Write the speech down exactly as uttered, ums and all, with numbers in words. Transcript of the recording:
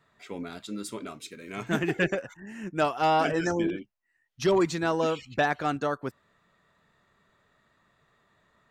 actual match in this one. No, I'm just kidding. No, no. Uh, and then we, Joey Janela back on Dark with